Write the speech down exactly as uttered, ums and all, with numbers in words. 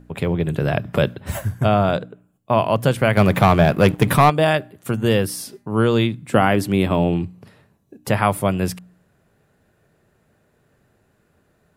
Okay, we'll get into that. But uh, I'll, I'll touch back on the combat. Like, the combat for this really drives me home to how fun this